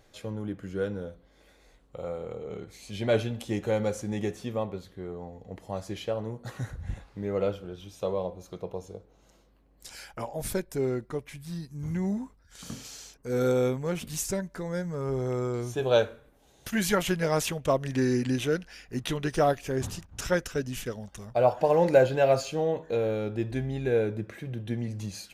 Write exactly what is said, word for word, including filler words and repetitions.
sur nous les plus jeunes, euh, j'imagine qu'il est quand même assez négative, hein, parce qu'on on prend assez cher nous. Mais voilà, je voulais juste savoir un peu ce que tu en pensais. Alors en fait, euh, quand tu dis nous, euh, moi je distingue quand même euh, C'est vrai. plusieurs générations parmi les, les jeunes et qui ont des caractéristiques très très différentes, hein. Alors parlons de la génération euh, des deux mille, euh, des plus de deux mille dix.